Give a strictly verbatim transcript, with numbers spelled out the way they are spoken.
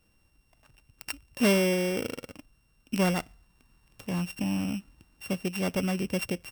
Et voilà. Pour l'instant, ça fait déjà pas mal de casquettes.